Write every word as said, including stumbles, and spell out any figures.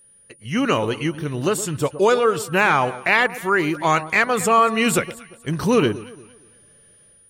You know that you can listen to Oilers Now ad-free on Amazon Music. Included